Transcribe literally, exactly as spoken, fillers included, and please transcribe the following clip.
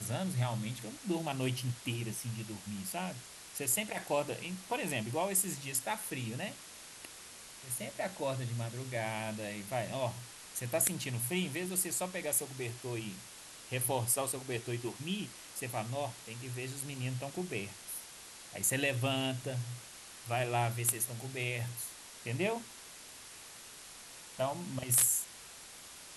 anos, realmente, eu não durmo a noite inteira, assim, de dormir, sabe? Você sempre acorda, em, por exemplo, igual esses dias tá frio, né? Você sempre acorda de madrugada e vai, ó, você tá sentindo frio, em vez de você só pegar seu cobertor e reforçar o seu cobertor e dormir, você fala, ó, tem que ver se os meninos estão cobertos. Aí você levanta, vai lá ver se eles estão cobertos, entendeu? Então, mas